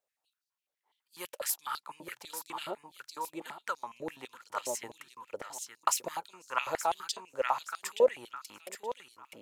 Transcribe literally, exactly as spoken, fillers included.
यत् अस्माकं प्रतियोगिनः प्रतियोगिनः उत्तमं मूल्यं प्रदास्यन्ति अस्माकं ग्राहकान् च ग्राहकान् चोरयन्ति चोरयन्ति